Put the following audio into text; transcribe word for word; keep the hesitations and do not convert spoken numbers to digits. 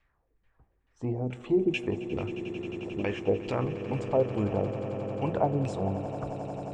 Sie hat vier Geschwister, zwei Schwestern und zwei Brüder und einen Sohn.